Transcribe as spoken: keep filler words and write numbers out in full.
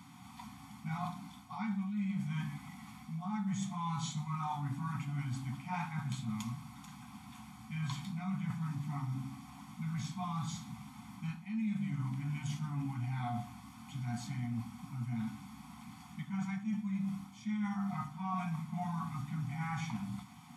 Now, I believe that my response to what I'll refer to as the cat episode is no different from the response that any of you in this room would have to that same event. Because I think we share a common core of compassion